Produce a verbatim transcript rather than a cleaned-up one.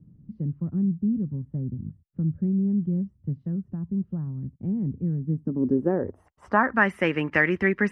For unbeatable savings, from premium gifts to show-stopping flowers and irresistible desserts. Start by saving thirty-three percent